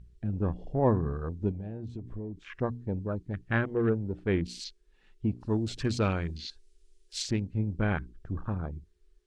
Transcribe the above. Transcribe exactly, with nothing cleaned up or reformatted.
and the horror of the man's approach struck him like a hammer in the face. He closed his eyes, sinking back to hide.